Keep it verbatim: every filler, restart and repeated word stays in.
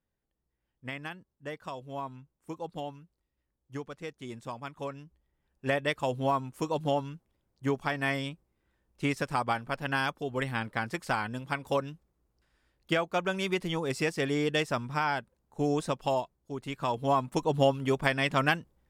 ในนั้นได้เข้าร่วมฝึกอบรมอยู่ประเทศจีน สองพัน คนและได้เข้าร่วมฝึกอบรมอยู่ภายในที่สถาบันพัฒนาผู้บริหารการศึกษา หนึ่งพัน คนเกี่ยวกับเรื่องนี้วิทยุเอเชียเสรีได้สัมภาษณ์ครูเฉพาะผู้ที่เข้าร่วมฝึกอบรมอยู่ภายในเท่านั้น